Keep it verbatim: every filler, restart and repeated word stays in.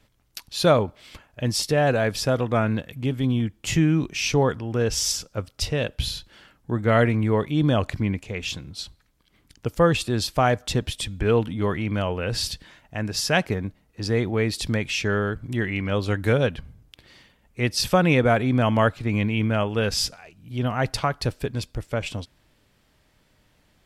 So instead, I've settled on giving you two short lists of tips regarding your email communications. The first is five tips to build your email list, and the second is eight ways to make sure your emails are good. It's funny about email marketing and email lists. You know, I talk to fitness professionals.